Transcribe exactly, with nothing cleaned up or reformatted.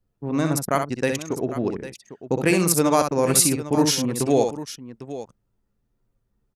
вони насправді дещо обурюють. Україна звинуватила Росію в порушенні двох